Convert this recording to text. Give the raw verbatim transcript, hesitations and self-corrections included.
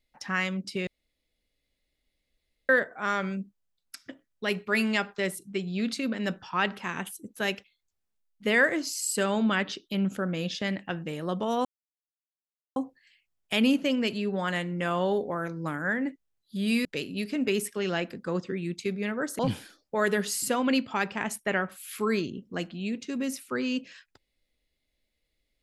time to um like bringing up this, the YouTube and the podcast. It's like, there is so much information available. Anything that you want to know or learn, you, you can basically like go through YouTube University, or there's so many podcasts that are free. Like YouTube is free.